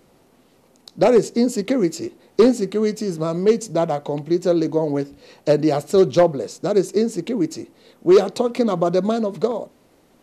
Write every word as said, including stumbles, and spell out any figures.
That is insecurity. Insecurity is my mates that are completely gone with and they are still jobless. That is insecurity. We are talking about the man of God.